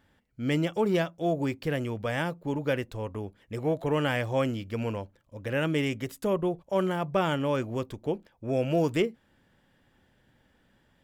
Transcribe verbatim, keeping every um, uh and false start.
Menya uria ũgwĩkĩra nyũmba yaku ũrugarĩ tondu nĩgũkorwo na heho nyingĩ mũno. Ongerera mĩrĩngĩti tondu ona mbaa no ĩgwe ũtukũ wa ũmũthĩ.